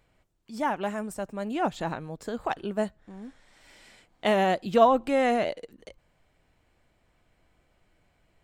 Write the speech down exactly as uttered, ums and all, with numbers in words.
jävla hemskt att man gör så här mot sig själv. Mm. Eh, jag... Eh,